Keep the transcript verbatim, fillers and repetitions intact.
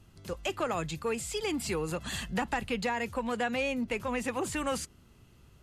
ecologico e silenzioso da parcheggiare comodamente come se fosse uno